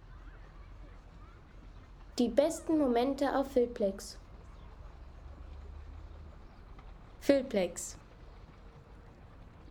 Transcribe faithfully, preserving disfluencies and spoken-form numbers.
Die besten Momente auf Filmplex. Filmplex.